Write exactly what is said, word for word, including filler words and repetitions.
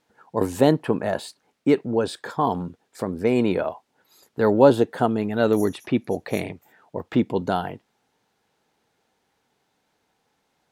or ventum est, it was come from venio. There was a coming, in other words, people came, or people died.